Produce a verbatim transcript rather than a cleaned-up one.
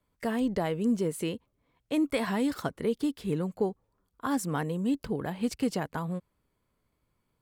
Sky diving جیسے انتہائی خطرے کے کھیلوں کو آزمانے میں تھوڑا ہچکچاتا ہوں۔